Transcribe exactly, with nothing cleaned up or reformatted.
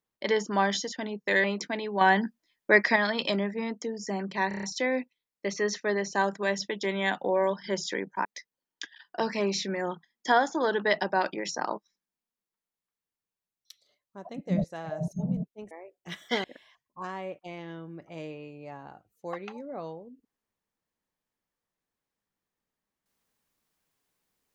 It is March the twenty-third, twenty twenty-one. We're currently interviewing through Zencastr. This is for the Southwest Virginia Oral History Project. Okay, Shamil, tell us a little bit about yourself. I think there's uh, so many things, right? I am a uh, forty-year-old